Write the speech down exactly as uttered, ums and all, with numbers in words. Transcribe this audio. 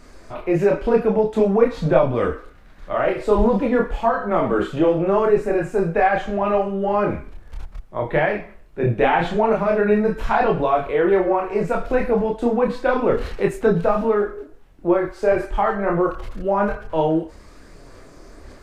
is applicable to which doubler? All right, so look at your part numbers. You'll notice that it says dash one oh one, okay? The dash one hundred in the title block, area one, is applicable to which doubler? It's the doubler where it says part number one oh